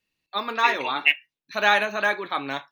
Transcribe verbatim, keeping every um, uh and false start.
อ้าวมันได้เหรอวะถ้าได้นะถ้าได้กูทำนะ